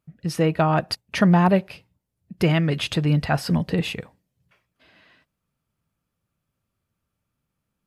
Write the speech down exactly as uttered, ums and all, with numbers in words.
is they got traumatic damage to the intestinal tissue.